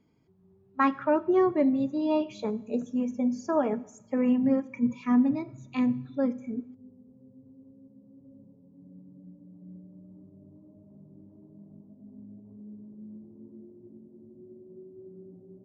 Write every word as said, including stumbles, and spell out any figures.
Microbial remediation is used in soils to remove contaminants and pollutants.